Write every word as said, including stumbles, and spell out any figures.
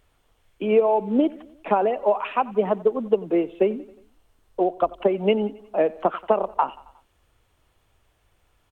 iyo mid kale oo axadii hadda u dambeysay uu qabtay nin takhtar ah